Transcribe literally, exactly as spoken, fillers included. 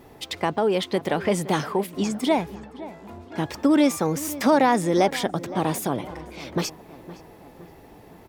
Kapał jeszcze trochę z dachów i z drzew. Kaptury są sto razy lepsze od parasolek. Maś